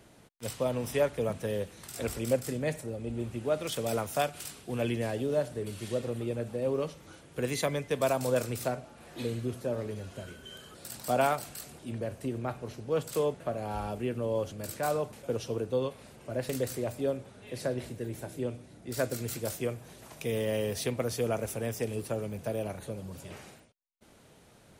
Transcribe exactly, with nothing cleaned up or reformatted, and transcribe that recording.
Les puedo anunciar que durante el primer trimestre de dos mil veinticuatro se va a lanzar una línea de ayudas de veinticuatro millones de euros precisamente para modernizar la industria agroalimentaria, para invertir más, por supuesto, para abrir nuevos mercados, pero sobre todo para esa investigación, esa digitalización y esa tecnificación que siempre ha sido la referencia en la industria agroalimentaria de la región de Murcia.